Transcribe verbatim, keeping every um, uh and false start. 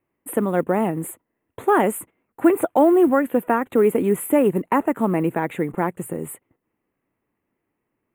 similar brands. Plus, Quince only works with factories that use safe and ethical manufacturing practices.